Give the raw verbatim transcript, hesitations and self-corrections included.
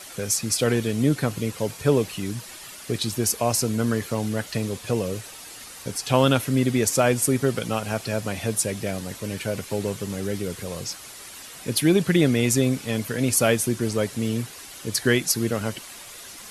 this. He started a new company called PillowCube, which is this awesome memory foam rectangle pillow that's tall enough for me to be a side sleeper but not have to have my head sag down like when I try to fold over my regular pillows. It's really pretty amazing, and for any side sleepers like me, it's great so we don't have to